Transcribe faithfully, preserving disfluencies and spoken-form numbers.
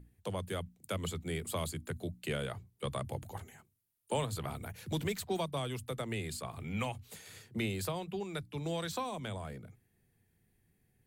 ja tämmöiset, niin saa sitten kukkia ja jotain popcornia. Onhan se vähän näin. Mutta miksi kuvataan just tätä Miisaa? No, Miisa on tunnettu nuori saamelainen.